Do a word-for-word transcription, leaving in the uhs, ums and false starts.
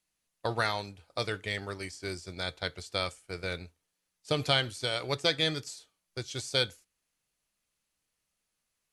around other game releases and that type of stuff. And then sometimes, uh, what's that game that's that's just said